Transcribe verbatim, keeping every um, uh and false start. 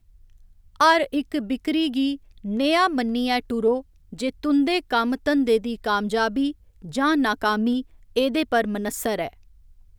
हर इक बिक्करी गी नेहा मन्नियै टुरो जे तुं'दे कम्म धंदे दी कामयाबी जां नाकामी एह्दे पर मनह्सर ऐ।